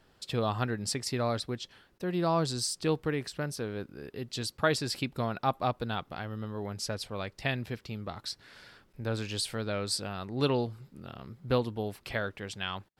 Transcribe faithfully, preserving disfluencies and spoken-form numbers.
to one hundred sixty dollars, which thirty dollars is still pretty expensive. It, it just, prices keep going up, up, and up. I remember when sets were like ten, fifteen bucks. Those are just for those uh, little um, buildable characters now.